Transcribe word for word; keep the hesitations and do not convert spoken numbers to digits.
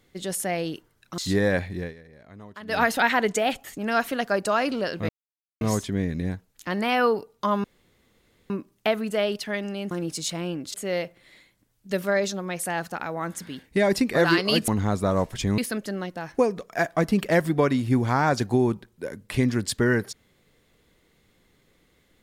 They just say, oh. yeah, yeah, yeah, yeah. I know what you and mean. I, I had a death, you know, I feel like I died a little bit. I know what you mean, yeah. And now I'm um, every day turning in, I need to change to the version of myself that I want to be. Yeah, I think every, I everyone has that opportunity. Do something like that. Well, I think everybody who has a good uh, kindred spirit